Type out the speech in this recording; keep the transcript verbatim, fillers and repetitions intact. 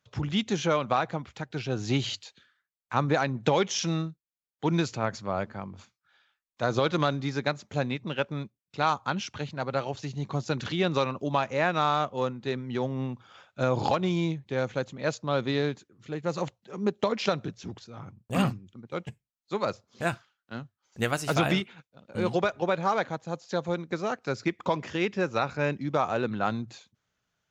politischer und wahlkampftaktischer Sicht haben wir einen deutschen Bundestagswahlkampf. Da sollte man diese ganzen Planeten retten, klar, ansprechen, aber darauf sich nicht konzentrieren, sondern Oma Erna und dem jungen äh, Ronny, der vielleicht zum ersten Mal wählt, vielleicht was auf, mit Deutschlandbezug sagen. Ja. mit Deutsch, sowas. Ja. ja. Ja, was ich also wie äh, Robert, Robert Habeck hat es ja vorhin gesagt, es gibt konkrete Sachen überall im Land,